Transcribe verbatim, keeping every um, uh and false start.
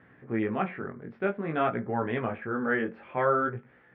a mushroom. It's definitely not a gourmet mushroom, right? It's hard,